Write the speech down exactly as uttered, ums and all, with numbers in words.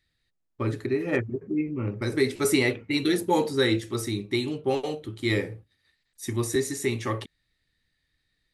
Pode crer, é, faz bem, mano. Faz bem. Tipo assim, é que tem dois pontos aí. Tipo assim, tem um ponto que é se você se sente ok